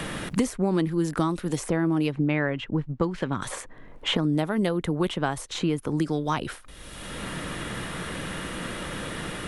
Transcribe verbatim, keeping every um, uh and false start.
This woman who has gone through the ceremony of marriage with both of us shall never know to which of us she is the legal wife.